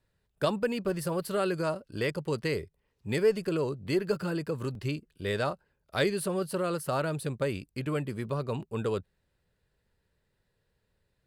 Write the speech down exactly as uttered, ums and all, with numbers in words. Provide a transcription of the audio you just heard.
Company పది సంవత్సరాలుగా లేకపోతే, నివేదికలో దీర్ఘకాలిక వృద్ధి లేదా ఐదు సంవత్సరాల సారాంశంపై ఇటువంటి విభాగం ఉండవచ్చు.